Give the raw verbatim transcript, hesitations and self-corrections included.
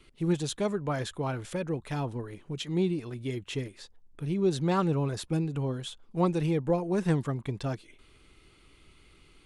He was discovered by a squad of federal cavalry, which immediately gave chase, but he was mounted on a splendid horse, one that he had brought with him from Kentucky.